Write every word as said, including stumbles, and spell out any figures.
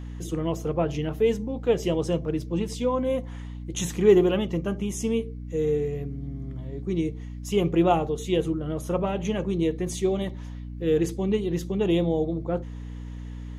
sulla nostra pagina Facebook, siamo sempre a disposizione e ci scrivete veramente in tantissimi, eh, quindi sia in privato sia sulla nostra pagina, quindi attenzione, eh, risponde, risponderemo comunque.